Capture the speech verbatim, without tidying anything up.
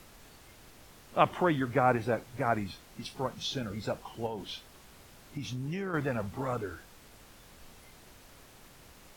I pray your God is that God, He's, he's front and center. He's up close. He's nearer than a brother.